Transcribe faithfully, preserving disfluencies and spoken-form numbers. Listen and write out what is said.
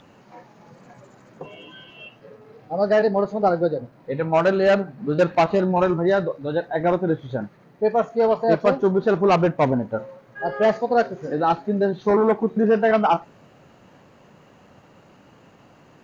আমার গাড়ি মডেল সম্বন্ধে আরেকবার জানেন। এটা মডেল ইয়ার দুই হাজার পাঁচ এর মডেল ভাইয়া, দুই হাজার এগারো তে রেজিস্ট্রেশন। পেপারস কি অবস্থায় আছে? পেপার চব্বিশ এর ফুল আপডেট পাবেন এটা। আর প্রাইস কত রাখতেছে? এটা আজকে ষোলো লক্ষ ত্রিশ হাজার টাকা।